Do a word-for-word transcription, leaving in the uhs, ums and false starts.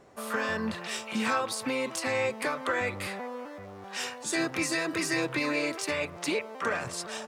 Friend, he helps me take a break. Zoopy, zoopy, zoopy, we take deep breaths.